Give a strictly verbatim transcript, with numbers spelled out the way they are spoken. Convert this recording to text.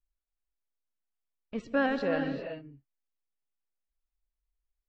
Aspersion.